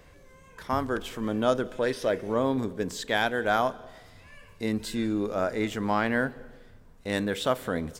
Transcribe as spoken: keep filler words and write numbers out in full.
converts from another place like Rome who've been scattered out into uh, Asia Minor, and they're suffering.